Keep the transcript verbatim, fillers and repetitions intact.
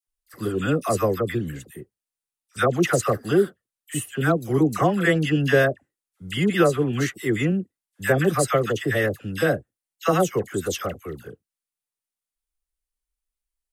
azalda bilmirdi. Və bu kasatlıq üstünə quru qan rəngində bir yazılmış evin dəmir hasardakı həyətində daha çox gözə çarpırdı.